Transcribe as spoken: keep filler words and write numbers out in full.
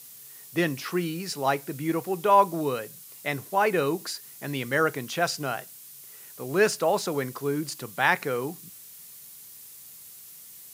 Then trees like the beautiful dogwood and white oaks and the American chestnut. The list also includes tobacco,